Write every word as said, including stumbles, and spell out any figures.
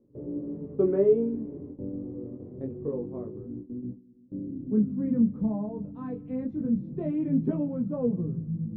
the Maine, and Pearl Harbor. When freedom called, I answered and stayed until it was over.